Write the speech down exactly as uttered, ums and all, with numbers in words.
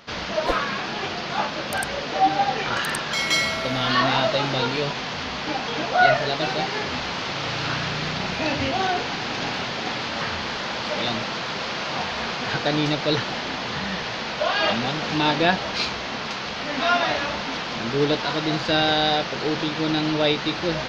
Tumama na yata yung bagyo. Yan sa labas oh. Ayan. Kanina pala. Ayan, umaga. Nagulat ako din sa pag-open ko ng Y T ko.